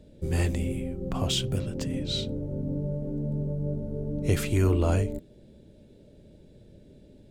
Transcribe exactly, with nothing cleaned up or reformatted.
many possibilities. If you like,